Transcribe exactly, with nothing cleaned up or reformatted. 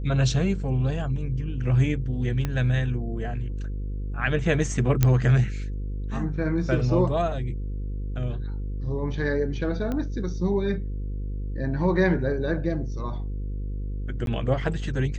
ما انا شايف والله عاملين جيل رهيب، ويمين لمال، ويعني عامل فيها ميسي برضه هو كمان. عامل فيها ميسي بس هو فالموضوع اه. هو مش هي مش هيبقى شبه ميسي، بس هو ايه، يعني هو جامد، لعيب لعيب جامد الصراحه. الموضوع محدش يقدر